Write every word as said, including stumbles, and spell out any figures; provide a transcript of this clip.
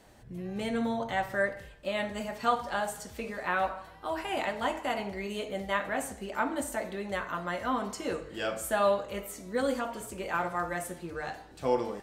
Minimal effort, and they have helped us to figure out, oh hey, I like that ingredient in that recipe, I'm gonna start doing that on my own too. Yep. So it's really helped us to get out of our recipe rut. Totally.